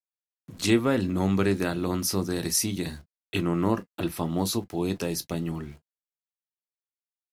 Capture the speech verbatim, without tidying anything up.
Lleva el nombre de Alonso de Ercilla, en honor al famoso poeta español.